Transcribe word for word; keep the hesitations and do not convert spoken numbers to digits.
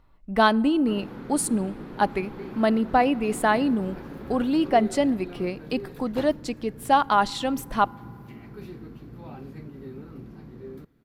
ਗਾਂਧੀ ਨੇ ਉਸ ਨੂੰ ਅਤੇ ਮਨੀਭਾਈ ਦੇਸਾਈ ਨੂੰ ਉਰਲੀ ਕੰਚਨ ਵਿਖੇ ਇੱਕ ਕੁਦਰਤ ਚਿਕਿਤਸਾ ਆਸ਼ਰਮ ਸਥਾਪਿਤ